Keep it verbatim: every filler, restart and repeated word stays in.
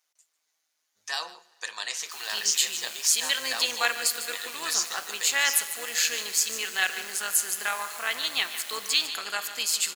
Всемирный день борьбы с туберкулезом отмечается по решению Всемирной организации здравоохранения в тот день, когда в тысяча